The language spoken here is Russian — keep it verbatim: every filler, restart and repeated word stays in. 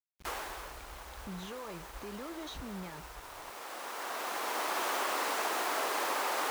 джой ты любишь меня